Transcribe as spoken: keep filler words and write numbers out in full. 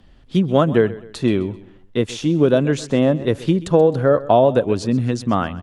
He wondered, too, if she would understand if he told her all that was in his mind.